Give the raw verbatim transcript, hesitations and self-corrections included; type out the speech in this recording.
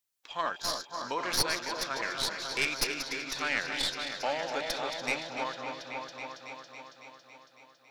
Parts, motorcycle tires, A T V tires, all the top name